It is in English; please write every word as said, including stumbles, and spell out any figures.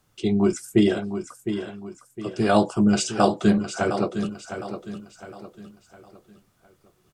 with fear, and with fear, and with fear. But the alchemist helped him out of it.